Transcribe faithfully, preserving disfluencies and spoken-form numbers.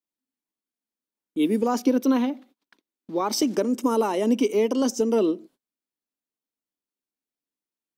AB BLAS की रचना है। वार्षिक ग्रंथमाला यानी कि एटलस जनरल